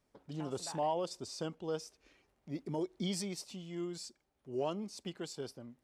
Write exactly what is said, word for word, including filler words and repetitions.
You know, the smallest, it. the simplest, the most easiest to use, one speaker system